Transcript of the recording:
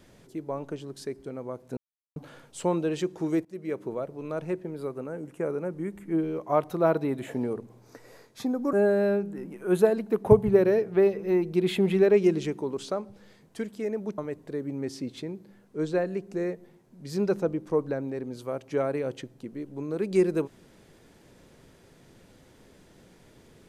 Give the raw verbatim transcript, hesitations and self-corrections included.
Ki bankacılık sektörüne baktığınız son derece kuvvetli bir yapı var. Bunlar hepimiz adına, ülke adına büyük e, artılar diye düşünüyorum. Şimdi bu e, özellikle KOBİ'lere ve e, girişimcilere gelecek olursam, Türkiye'nin bu devam ettirebilmesi için özellikle bizim de tabii problemlerimiz var, cari açık gibi. Bunları geride